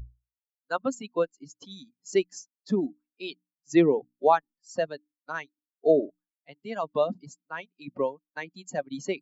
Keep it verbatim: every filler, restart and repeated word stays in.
Number sequence is T six two eight zero one seven nine O and date of birth is ninth April nineteen seventy-six.